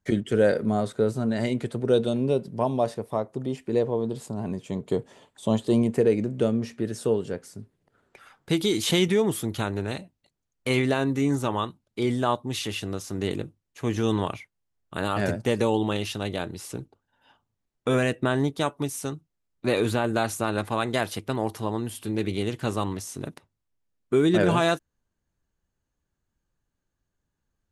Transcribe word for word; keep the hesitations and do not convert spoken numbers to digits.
Kültüre maruz kalırsın. Hani en kötü buraya döndüğünde bambaşka farklı bir iş bile yapabilirsin hani, çünkü sonuçta İngiltere'ye gidip dönmüş birisi olacaksın. Peki şey diyor musun kendine? Evlendiğin zaman elli altmış yaşındasın diyelim. Çocuğun var. Hani artık Evet. dede olma yaşına gelmişsin. Öğretmenlik yapmışsın ve özel derslerle falan gerçekten ortalamanın üstünde bir gelir kazanmışsın hep. Öyle bir Evet. hayat